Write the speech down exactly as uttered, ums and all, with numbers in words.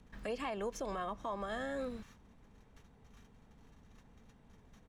เฮ้ยถ่ายรูปส่งมาก็พอมั้ง